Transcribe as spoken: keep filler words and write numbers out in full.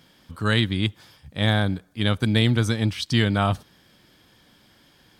gravy. And, you know, if the name doesn't interest you enough,